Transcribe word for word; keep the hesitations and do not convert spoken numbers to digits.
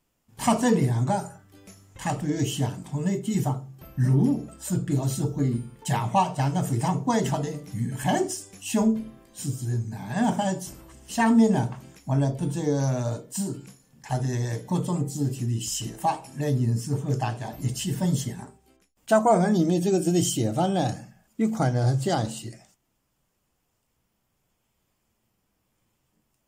它这两个它都有相同的地方。卢是表示会讲话讲得非常乖巧的女孩子，兄是指男孩子。下面呢，我来把这个字它的各种字体的写法来演示和大家一起分享。甲骨文里面这个字的写法呢，一款呢是这样写，